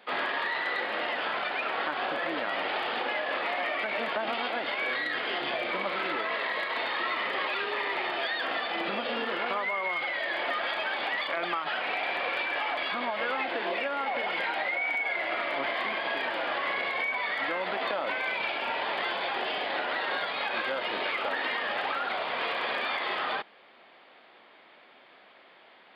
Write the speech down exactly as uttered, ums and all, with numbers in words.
Ah, sto svegliando. Vai, vai, vai, vai, vai. Andiamo a vedere. Andiamo a vedere. No, no, no. È il maschio. No, no, levateli, levateli. Fortissimo. Andiamo beccato. Già sei beccato.